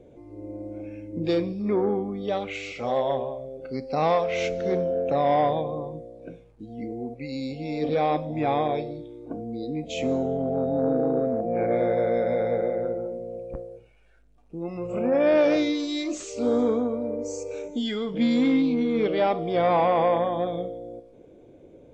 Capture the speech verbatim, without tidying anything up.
de nu-i așa cât aș cânta, iubirea mea-i minciună. Tu-mi vrei, Iisus, iubirea mea,